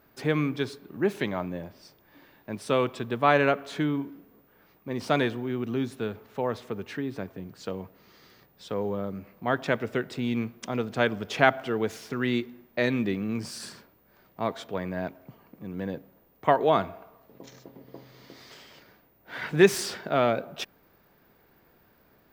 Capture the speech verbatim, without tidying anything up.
him just riffing on this. And so to divide it up too many Sundays, we would lose the forest for the trees, I think. So, so um, Mark chapter thirteen, under the title, The Chapter with Three Endings. I'll explain that in a minute. Part one. This uh,